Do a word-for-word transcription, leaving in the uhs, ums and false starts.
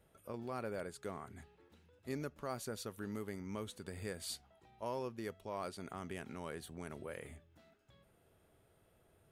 a lot of that is gone. In the process of removing most of the hiss, all of the applause and ambient noise went away.